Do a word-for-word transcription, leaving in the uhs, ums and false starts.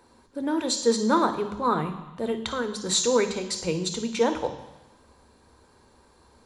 The notice does not imply that at times the story takes pains to be gentle.